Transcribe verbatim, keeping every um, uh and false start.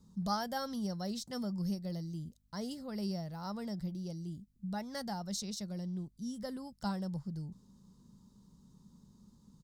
ಬಾದಾಮಿಯ ವೈಷ್ಣವ ಗುಹೆಗಳಲ್ಲಿ, ಐಹೊಳೆಯ ರಾವಣಘಡಿಯಲ್ಲಿ ಬಣ್ಣದ ಅವಶೇಷಗಳನ್ನು ಈಗಲೂ ಕಾಣಬಹುದು.